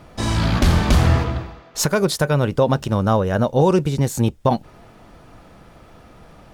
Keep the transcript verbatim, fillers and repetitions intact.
坂口孝則と牧野直哉のオールビジネス日本。